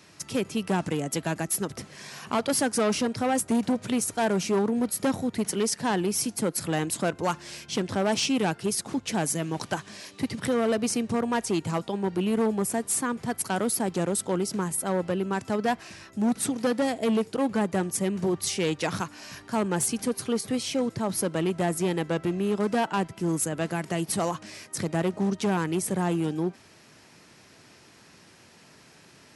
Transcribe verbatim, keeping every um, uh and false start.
ქეთი გაბრიაძე გაგაცნობთ. ავტოსაგზაო შემთხვევას დიდუფლის წყაროში ორმოცდახუთი წლის ქალი სიცოცხლე ემსხვერპლა. შემთხვევა შირაქის ქუჩაზე მოხდა. თვითმხილველების ინფორმაციით ავტომობილი, რომელსაც სამთაწყარო საჯარო სკოლის მასწავლებელი მართავდა, მოცურდა და ელექტროგადამცემ ბუთს შეეჯახა. ქალმა სიცოცხლისთვის შეუთავსებელი დაზიანებები მიიღო და ადგილზევე გარდაიცვალა. ცხედარი გურჯაანის რაიონულ